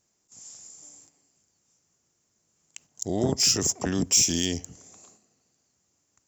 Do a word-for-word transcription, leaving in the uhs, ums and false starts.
лучше включи